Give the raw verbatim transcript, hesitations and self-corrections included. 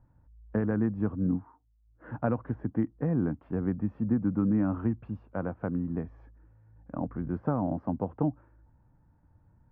Elle allait dire nous, alors que c'était elle qui avait décidé de donner un répit à la famille Less. En plus de ça, en s'emportant,